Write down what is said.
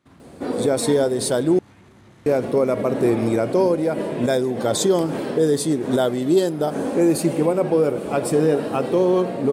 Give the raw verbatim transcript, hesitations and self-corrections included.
ya sea de salud, sea toda la parte migratoria, la educación, es decir, la vivienda, es decir, que van a poder acceder a todos los